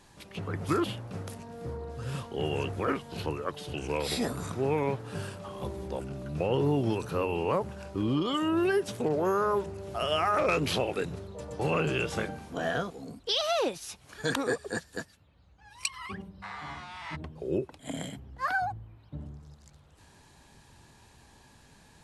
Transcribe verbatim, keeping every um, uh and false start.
like this. Like this, so the X is on the floor, and the mole comes up, leaps forward, and folded. What do you think? Well... Yes! Oh. Uh.